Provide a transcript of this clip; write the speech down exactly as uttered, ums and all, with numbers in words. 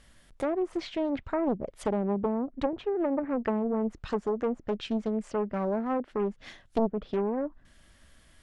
That is the strange part of it, said Annabelle. Don't you remember how Guy once puzzled us by choosing Sir Galahad for his favorite hero?